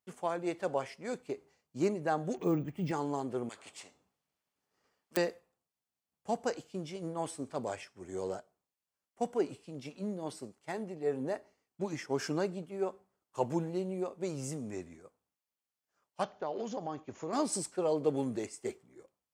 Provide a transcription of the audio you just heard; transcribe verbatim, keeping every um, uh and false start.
bir faaliyete başlıyor ki yeniden bu örgütü canlandırmak için. Ve Papa ikinci. Innocent'a başvuruyorlar. Papa ikinci. Innocent kendilerine bu iş hoşuna gidiyor, kabulleniyor ve izin veriyor. Hatta o zamanki Fransız kralı da bunu destekliyor.